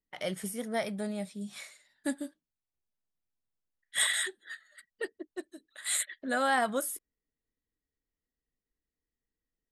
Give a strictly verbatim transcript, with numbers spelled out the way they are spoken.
الفسيخ بقى إيه الدنيا فيه؟ اللي هو بص،